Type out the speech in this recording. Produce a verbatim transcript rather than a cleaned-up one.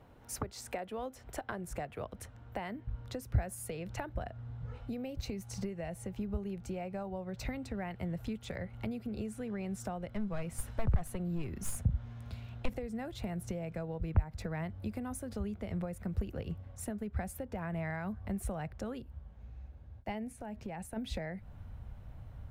Switch scheduled to unscheduled, then just press Save Template. You may choose to do this if you believe Diego will return to rent in the future, and you can easily reinstall the invoice by pressing Use. If there's no chance Diego will be back to rent, you can also delete the invoice completely. Simply press the down arrow and select Delete. Then select Yes, I'm sure,